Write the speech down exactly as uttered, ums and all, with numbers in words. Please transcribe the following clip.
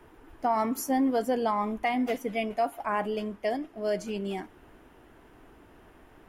Thompson was a long-time resident of Arlington, Virginia.